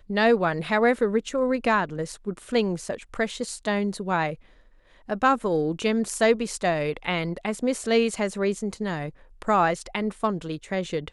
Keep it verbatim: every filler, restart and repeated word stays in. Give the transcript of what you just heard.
No one, however rich or regardless, would fling such precious stones away. Above all, gems so bestowed, and, as Miss Lees has reason to know, prized and fondly treasured.